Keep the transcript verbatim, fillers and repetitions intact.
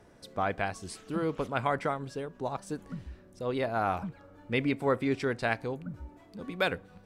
Just bypasses through, but my hard charms there blocks it. So yeah, maybe for a future attack, it'll, it'll be better.